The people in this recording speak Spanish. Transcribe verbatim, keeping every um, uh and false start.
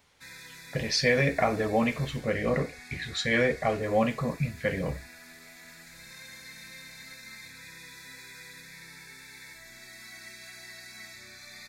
Precede al Devónico superior y sucede al Devónico inferior.